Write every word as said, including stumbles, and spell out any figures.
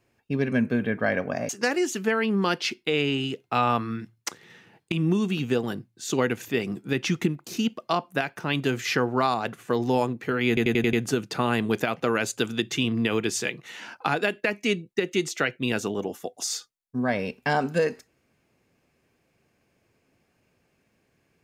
he would have been booted right away. That is very much a um, a movie villain sort of thing, that you can keep up that kind of charade for long periods of time without the rest of the team noticing. Uh, that that did that did strike me as a little false. Right. Um, the